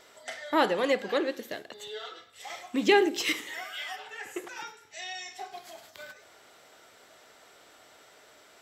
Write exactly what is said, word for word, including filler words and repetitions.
Ja, ah, det var ner på golvet istället. Men jag...